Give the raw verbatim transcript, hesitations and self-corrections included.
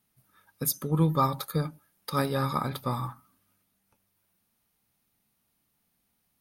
als Bodo Wartke drei Jahre alt war.